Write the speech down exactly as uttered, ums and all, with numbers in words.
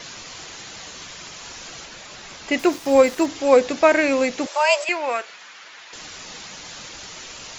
Ты тупой, тупой, тупорылый, тупой идиот.